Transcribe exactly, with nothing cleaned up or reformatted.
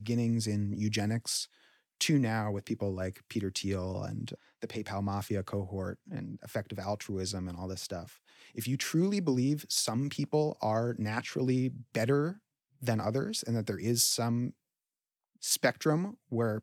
beginnings in eugenics to now with people like Peter Thiel and the PayPal Mafia cohort and effective altruism and all this stuff. If you truly believe some people are naturally better than others and that there is some spectrum where